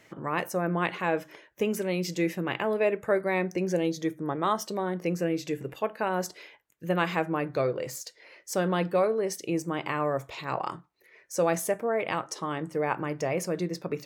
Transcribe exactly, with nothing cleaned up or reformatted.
right? So I might have things that I need to do for my Elevated program, things that I need to do for my mastermind, things that I need to do for the podcast. Then I have my go list. So my go list is my hour of power. So I separate out time throughout my day. So I do this probably